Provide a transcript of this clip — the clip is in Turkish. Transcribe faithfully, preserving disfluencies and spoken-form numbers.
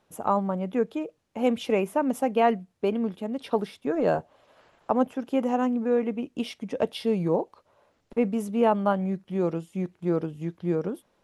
Mesela Almanya diyor ki hemşireysen mesela gel benim ülkemde çalış diyor ya. Ama Türkiye'de herhangi böyle bir iş gücü açığı yok. Ve biz bir yandan yüklüyoruz, yüklüyoruz, yüklüyoruz.